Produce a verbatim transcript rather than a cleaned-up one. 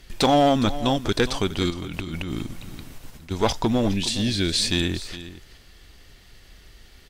Temps maintenant peut-être de, de, de, de voir comment on utilise ces,